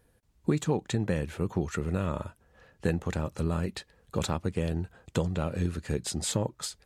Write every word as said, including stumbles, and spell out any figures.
We talked in bed for a quarter of an hour, then put out the light, got up again, donned our overcoats and socks,